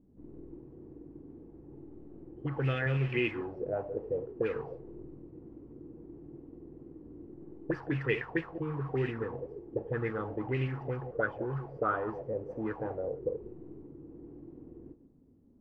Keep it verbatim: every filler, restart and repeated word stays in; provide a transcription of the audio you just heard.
Keep an eye on the gauges as the tank fills. This could take fifteen to forty minutes, depending on beginning tank pressure, size, and C F M output.